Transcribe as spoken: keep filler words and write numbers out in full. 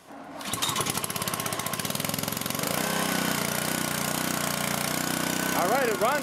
All right, it runs.